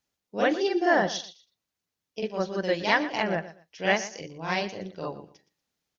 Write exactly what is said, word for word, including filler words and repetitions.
When he emerged, it was with a young Arab dressed in white and gold.